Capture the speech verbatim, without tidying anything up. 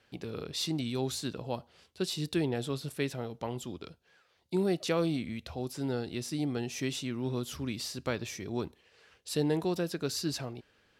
你的心理优势的话，这其实对你来说是非常有帮助的。因为交易与投资呢，也是一门学习如何处理失败的学问。谁能够在这个市场里